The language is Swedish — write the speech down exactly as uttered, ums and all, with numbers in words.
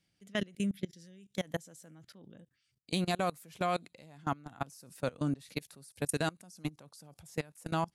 väldigt inflytelserika dessa senatorer. Inga lagförslag hamnar alltså för underskrift hos presidenten som inte också har passerat senat.